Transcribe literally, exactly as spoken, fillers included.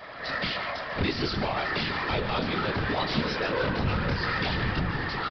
This is why I argue that once you stand up,